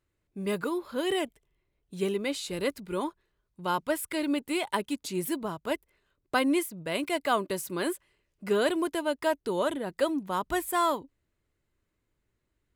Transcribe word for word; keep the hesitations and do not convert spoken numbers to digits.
مےٚ گوٚو حٲرتھ ییٚلہ مےٚ شےٚ ریتھ برٛونٛہہ واپس کٔرمٕتہِ اکہ چیزٕ باپت پنٛنس بنٛک اکاونٹس منٛز غیر متوقع طور رقم واپس آو۔